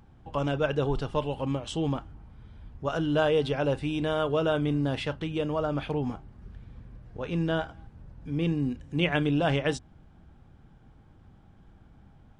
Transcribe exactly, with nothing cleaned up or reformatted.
وأن بعده تفرقا معصوما، وأن لا يجعل فينا ولا منا شقيا ولا محروما. وإن من نعم الله عز